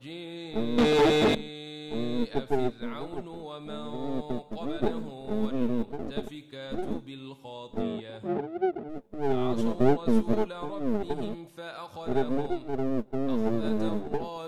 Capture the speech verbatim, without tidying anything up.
جيء فرعون ومن قبله والمؤتفكات بالخاطية فعصوا رسول ربهم فأخذهم أخذة